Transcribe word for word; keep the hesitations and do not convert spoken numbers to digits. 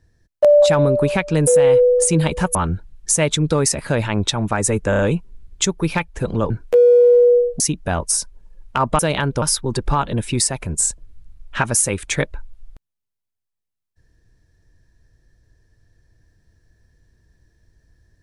Chào mừng quý khách lên xe, xin hãy thắt dây. Xe chúng tôi sẽ khởi hành trong vài giây tới. Chúc quý khách thượng lộ. Seatbelts. Our bus and bus will depart in a few seconds. Have a safe trip.